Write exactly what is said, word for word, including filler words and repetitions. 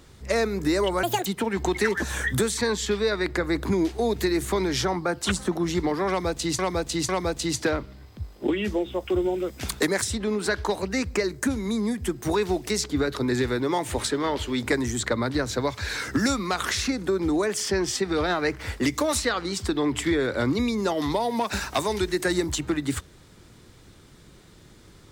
M D M. On va faire un petit tour du côté de Saint-Sevé avec, avec nous au téléphone Jean-Baptiste Gougy. Bonjour Jean-Baptiste. Jean-Baptiste. Jean-Baptiste. Oui, bonsoir tout le monde. Et merci de nous accorder quelques minutes pour évoquer ce qui va être des événements forcément ce week-end jusqu'à mardi, à savoir le marché de Noël Saint-Séverin avec les conservistes dont tu es un éminent membre. Avant de détailler un petit peu les différents